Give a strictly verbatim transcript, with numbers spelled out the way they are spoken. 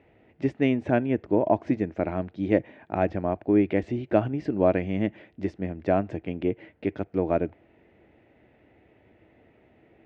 جس نے انسانیت کو آکسیجن فراہم کی ہے۔ آج ہم آپ کو ایک ایسی ہی کہانی سنوا رہے ہیں جس میں ہم جان سکیں گے کہ قتل و غارت